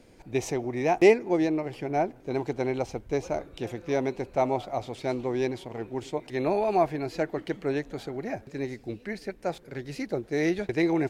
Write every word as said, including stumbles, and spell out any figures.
de seguridad del gobierno regional, tenemos que tener la certeza que efectivamente estamos asociando bien esos recursos, que no vamos a financiar cualquier proyecto de seguridad, tiene que cumplir ciertos requisitos, entre ellos que tenga un